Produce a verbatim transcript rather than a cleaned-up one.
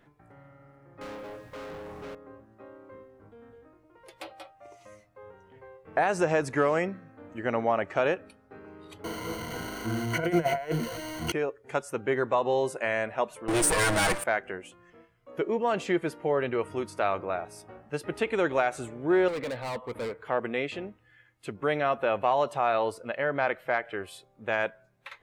As the head's growing, you're going to want to cut it. Cutting the head kill, cuts the bigger bubbles and helps release the aromatic factors. The Houblon Chouffe is poured into a flute-style glass. This particular glass is really going to help with the carbonation to bring out the volatiles and the aromatic factors that